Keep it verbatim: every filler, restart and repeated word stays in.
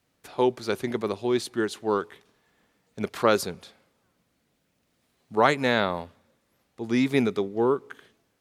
hope as I think about the Holy Spirit's work in the present. Right now, believing that the work